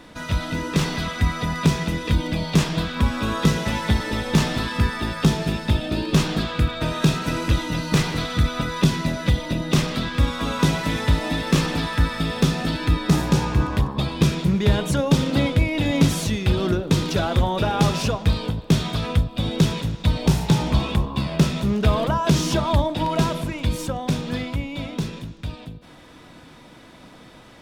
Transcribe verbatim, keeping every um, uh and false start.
Bientôt minuit sur le cadran d'argent. Dans la chambre où la fille s'ennuie.